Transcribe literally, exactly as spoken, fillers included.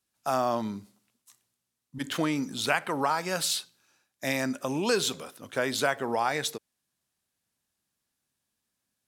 um, between Zacharias and Elizabeth. Okay, Zacharias, the